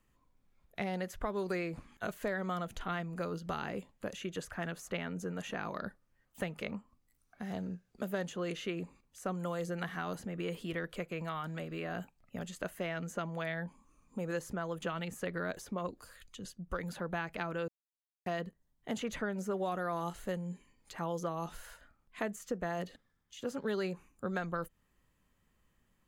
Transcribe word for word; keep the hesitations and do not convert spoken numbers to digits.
And it's probably a fair amount of time goes by that she just kind of stands in the shower thinking. And eventually she, some noise in the house, maybe a heater kicking on, maybe a, you know, just a fan somewhere. Maybe the smell of Johnny's cigarette smoke just brings her back out of bed. And she turns the water off and towels off, heads to bed. She doesn't really remember.